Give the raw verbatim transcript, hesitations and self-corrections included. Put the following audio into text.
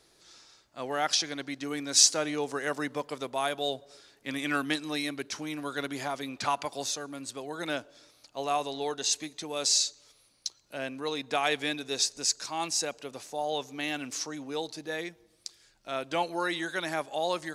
Uh, we're actually going to be doing this study over every book of the Bible, and intermittently in between we're going to be having topical sermons, but we're going to allow the Lord to speak to us and really dive into this, this concept of the fall of man and free will today. Uh, don't worry, you're going to have all of your